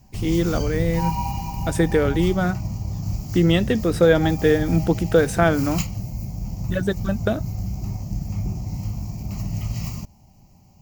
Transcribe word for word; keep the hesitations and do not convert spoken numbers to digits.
ají, laurel, aceite de oliva, pimienta y pues obviamente un poquito de sal, ¿no? ¿Ya haz de cuenta?